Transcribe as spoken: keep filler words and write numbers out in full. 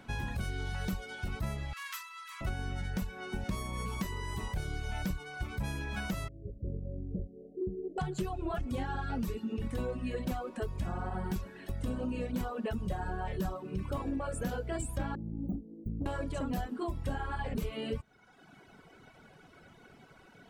Con chung một nhà, mình thương yêu nhau thật thà, thương yêu nhau đậm đà, lòng không bao giờ cách xa. Cho ngàn khúc ca để